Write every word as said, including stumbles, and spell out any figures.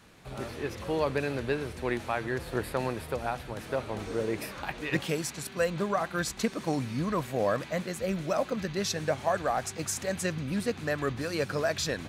It's, it's cool. I've been in the business twenty-five years. For someone to still ask my stuff, I'm really excited. The case displaying the Rockers' typical uniform and is a welcomed addition to Hard Rock's extensive music memorabilia collection.